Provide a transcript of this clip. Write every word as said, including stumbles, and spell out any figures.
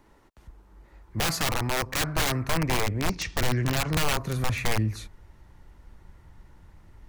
Va ser remolcat durant un dia i mig per allunyar-la d'altres vaixells.